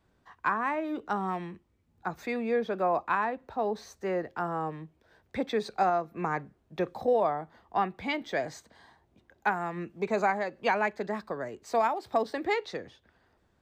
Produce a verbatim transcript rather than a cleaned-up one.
I, um, a few years ago, I posted um, pictures of my decor on Pinterest um, because I had, yeah, I like to decorate. So I was posting pictures.